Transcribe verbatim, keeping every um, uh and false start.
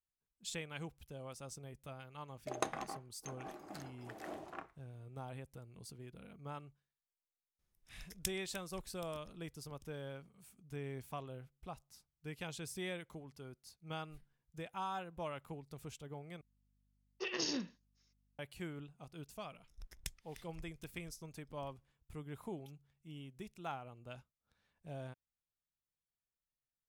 chaina ihop det och assassinata en annan fiende som står i eh, närheten och så vidare. Men det känns också lite som att det, det faller platt. Det kanske ser coolt ut, men det är bara coolt den första gången. Det är kul att utföra. Och om det inte finns någon typ av progression i ditt lärande, eh,